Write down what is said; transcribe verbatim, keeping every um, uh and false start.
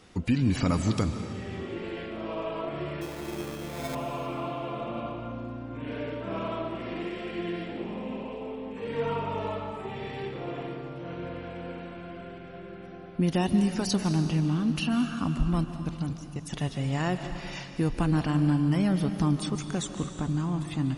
Mobily ny fanavotana. Mirary ny fahasoavan'Andriamanitra ampomanotompana ny tsirairay avy eo ampanarahananay amin'izao taontsoroka sy kolompanao amin'ny fianakaviana.